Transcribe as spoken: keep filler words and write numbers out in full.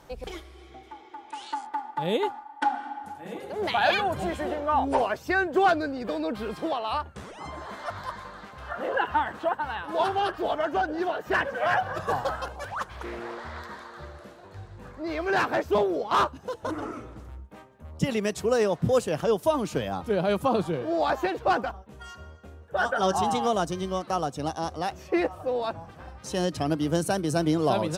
哎，白鹿继续警告，我先转的你都能指错了啊！你哪儿转了呀？我往左边转，你往下指。你们俩还说我？这里面除了有泼水，还有放水啊！对，还有放水。我先转的。好，老秦进攻，老秦进攻，到老秦了啊！来，气死我了！现在场的比分三比三平，老秦